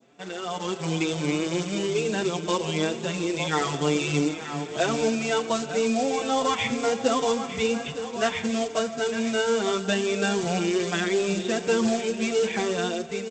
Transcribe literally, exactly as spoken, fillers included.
على رجل من القريتين عظيم أهم يقسمون رحمة ربك نحن قسمنا بينهم معيشتهم في الحياة